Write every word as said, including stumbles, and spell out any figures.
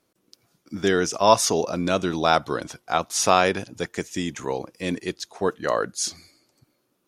There is also another labyrinth outside the cathedral in its courtyards.